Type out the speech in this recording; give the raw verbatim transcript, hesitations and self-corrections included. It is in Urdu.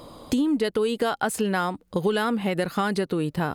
ٹیم جتوئی کا اصل نام غلام حیدر خاں جتوئی تھا۔